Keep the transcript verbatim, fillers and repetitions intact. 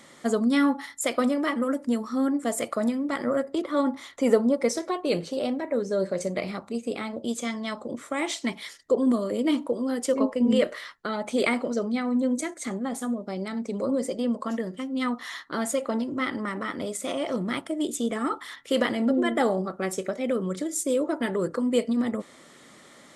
Là giống nhau, sẽ có những bạn nỗ lực nhiều hơn và sẽ có những bạn nỗ lực ít hơn. Thì giống như cái xuất phát điểm khi em bắt đầu rời khỏi trường đại học đi thì ai cũng y chang nhau, cũng fresh này, cũng mới này, cũng, ơ, chưa có kinh Ừm. nghiệm, ờ, thì ai cũng giống nhau. Nhưng chắc chắn là sau một vài năm thì mỗi người sẽ đi một con đường khác nhau. Ờ, sẽ có những bạn mà bạn ấy sẽ ở mãi cái vị trí đó, khi bạn ấy mới bắt Ừm. đầu hoặc là chỉ có thay đổi một chút xíu hoặc là đổi công việc nhưng mà đổi